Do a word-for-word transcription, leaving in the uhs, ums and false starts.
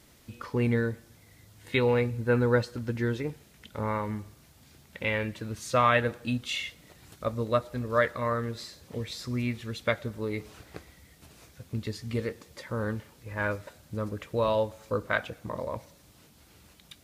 cleaner feeling than the rest of the jersey. Um, and to the side of each of the left and right arms or sleeves respectively, if I can just get it to turn, we have number twelve for Patrick Marleau.